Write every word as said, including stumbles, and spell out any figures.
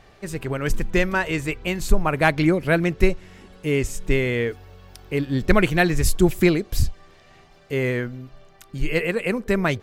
Fíjense que bueno, este tema es de Enzo Margaglio. Realmente, este, el, el tema original es de Stu Phillips. Eh, y era, era un tema